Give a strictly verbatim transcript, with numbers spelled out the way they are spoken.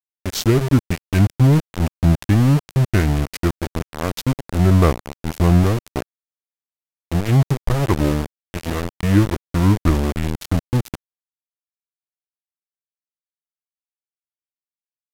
Instead of the intimate and continued companionship of an oxen and a mouse is unnatural, and incompatible with the idea of durability and simplicity.